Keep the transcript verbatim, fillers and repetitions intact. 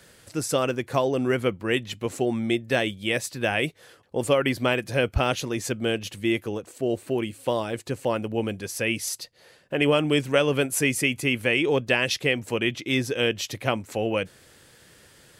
The side of the Colan River Bridge before midday yesterday. Authorities made it to her partially submerged vehicle at four forty-five to find the woman deceased. Anyone with relevant C C T V or dash cam footage is urged to come forward.